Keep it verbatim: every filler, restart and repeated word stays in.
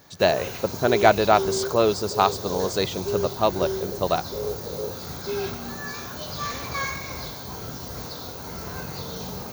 day. But the Pentagon did not disclose his hospitalization to the public until that.